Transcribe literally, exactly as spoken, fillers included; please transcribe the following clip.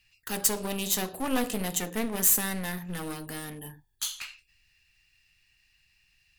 Katogo ni chakula kinachopendwa sana na Waganda.